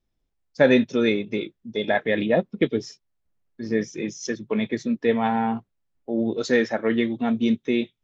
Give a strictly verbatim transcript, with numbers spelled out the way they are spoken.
O sea, dentro de, de, de la realidad, porque pues, pues es- es- se supone que es un tema o, o se desarrolla en un ambiente